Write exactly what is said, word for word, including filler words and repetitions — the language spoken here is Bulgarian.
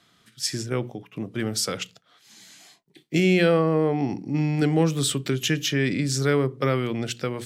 с Израел, колкото, например, САЩ. И а, не може да се отрече, че Израел е правил неща в